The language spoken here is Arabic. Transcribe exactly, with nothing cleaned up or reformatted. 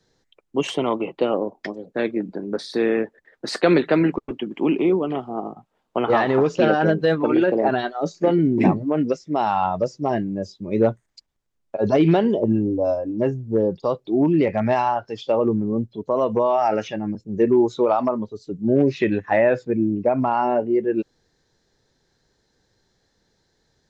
بص انا واجهتها اه واجهتها جدا، بس بس كمل كمل كنت بتقول ايه، وانا ه... وانا يعني بص، هحكي انا لك انا يعني، زي ما بقول كمل لك، كلام. انا انا اصلا عموما بسمع بسمع ان اسمه ايه ده، دايما ال- الناس بتقعد تقول يا جماعه تشتغلوا من وانتوا طلبه، علشان لما تنزلوا سوق العمل ما تصدموش، الحياه في الجامعه غير